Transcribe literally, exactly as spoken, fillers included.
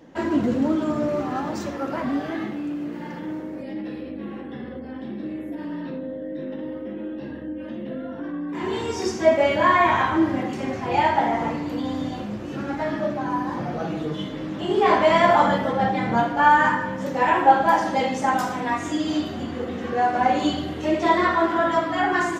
Tidur mulu. Oh, syukur Kak Din. Ini Suster Bella yang akan menggantikan saya pada hari ini. Selamat pagi Bapak. Ini ya Bel, obat-obatnya Bapak. Sekarang Bapak sudah bisa makan nasi, tidur juga baik. Rencana kontrol dokter masih